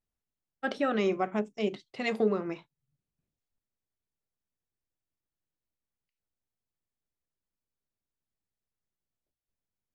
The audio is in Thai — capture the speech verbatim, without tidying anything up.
ก็เที่ยวในวัดพระเอยเที่ยวในคูเมืองไหม